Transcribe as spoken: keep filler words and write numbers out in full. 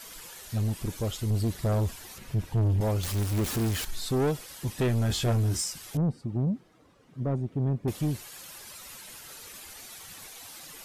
É uma proposta musical com voz de Beatriz Pessoa. O tema chama-se Um Segundo. Basicamente aqui